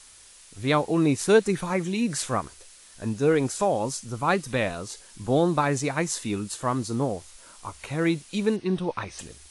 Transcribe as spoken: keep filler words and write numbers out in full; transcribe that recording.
We are only thirty-five leagues from it, and during thaws the white bears, borne by the ice fields from the north, are carried even into Iceland.